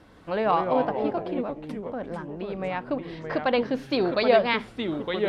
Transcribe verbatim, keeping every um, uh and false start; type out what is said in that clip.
เลยเหรอเออแต่พี่ก็คิดว่าเปิดหลังดีไหมอะคือคือประเด็นคือสิวก็เยอะไงสิวก็เยอะ